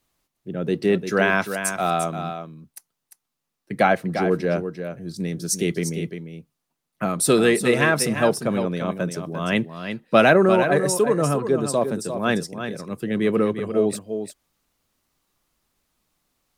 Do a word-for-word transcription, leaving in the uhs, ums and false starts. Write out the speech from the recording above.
You know, they did, you know, they draft, did draft um, um, the guy from, the guy Georgia, from Georgia, whose name's escaping, name's escaping me. me. Um, so they, um, so they, they have they some have help some coming help on the coming offensive, on the offensive line, line, but I don't know. I, don't know I, I still don't know I how good this offensive line is going to be. I don't know if they're going to be able to open holes.